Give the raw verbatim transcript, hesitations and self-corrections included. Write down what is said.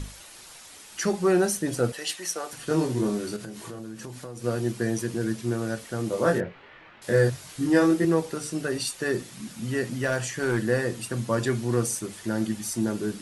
Çok böyle nasıl diyeyim sana, teşbih sanatı falan uygulanıyor zaten Kur'an'da ve çok fazla hani benzetme, betimlemeler falan da var ya. E, dünyanın bir noktasında işte ye- yer şöyle, işte baca burası falan gibisinden böyle